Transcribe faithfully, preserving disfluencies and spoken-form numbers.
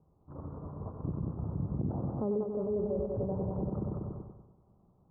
Алиса, выйди отсюда.